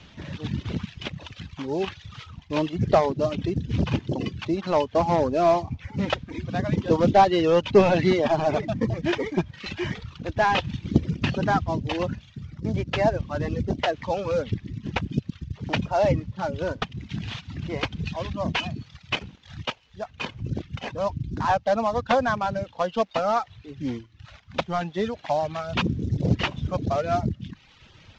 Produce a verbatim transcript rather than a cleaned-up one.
Ủa, con tí tàu đó, tí tí lầu to hồ đó. Tụi bên ta gì rồi tôi đi à. Bên ta, bên ta còn của những gì kéo được khỏi đây nó cứ thật không rồi. Không khơi nó thở rồi. Kìa, áo lúc rồi. Dạ. Được, cái tên nó mà có khơi nào mà nó khỏi chốt phở á. Chuẩn chỉ lúc họ mà chốt phở đó.